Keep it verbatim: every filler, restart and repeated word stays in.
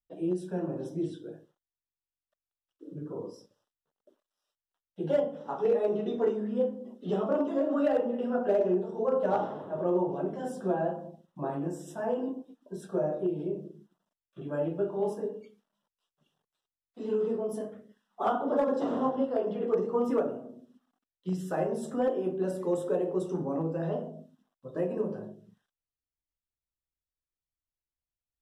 a square minus b square, because ठीक है आपने आइडेंटिटी पढ़ी हुई है, यहाँ पर हम क्या करेंगे वही आइडेंटिटी हम अप्लाई करेंगे, तो होगा क्या, यहाँ पर होगा वन का square minus sine square A divided by cos A. Clear हो गया कॉन्सेप्ट। और आपको पता बच्चे हम आपने एक आइडेंटिटी पढ़ी थी, कौन सी वाली, कि sine square A plus cos square equals to one होता है, होता है कि नहीं होता है।